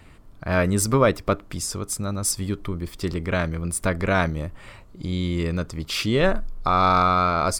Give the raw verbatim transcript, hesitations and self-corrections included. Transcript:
Не забывайте подписываться на нас в Ютубе, в Телеграме, в Инстаграме и на Твиче. А